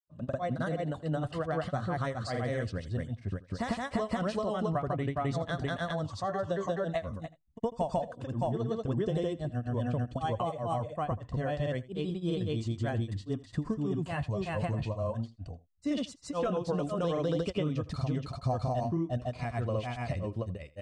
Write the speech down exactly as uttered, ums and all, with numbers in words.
By not enough, enough to wrap the higher interest rates and interest rates. Cash flow and rental and property prices on Allen's harder than ever. Book call with real estate and apply our proprietary A D H strategies to improve cash flow and control. This shows no no link to your call and cash flow today.